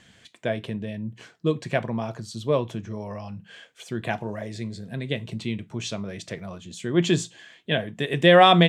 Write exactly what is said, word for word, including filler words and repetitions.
they can then look to capital markets as well to draw on through capital raisings and, and again, continue to push some of these technologies through, which is, you know, th- there are many